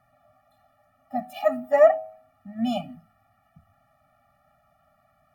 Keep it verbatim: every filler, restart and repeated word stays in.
تتحذر من